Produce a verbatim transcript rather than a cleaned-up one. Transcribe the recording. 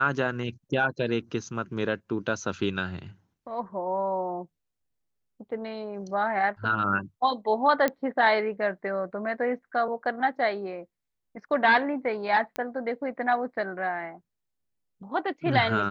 ना जाने क्या करे किस्मत, मेरा टूटा सफीना है। ओहो, इतनी, वाह यार, तुम हाँ। बहुत बहुत अच्छी शायरी करते हो। तुम्हें तो इसका वो करना चाहिए, इसको डालनी चाहिए। आजकल तो देखो इतना वो चल रहा है। बहुत अच्छी लाइन हाँ।